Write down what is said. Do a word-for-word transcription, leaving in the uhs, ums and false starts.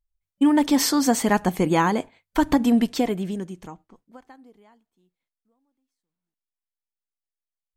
in una chiassosa serata feriale fatta di un bicchiere di vino di troppo, guardando il reality